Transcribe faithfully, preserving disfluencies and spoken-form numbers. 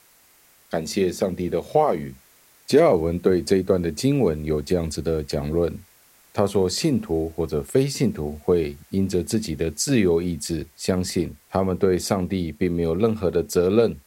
感谢上帝的话语。加尔文对这一段的经文有这样子的讲论，他说信徒或者非信徒会因着自己的自由意志相信他们对上帝并没有任何的责任，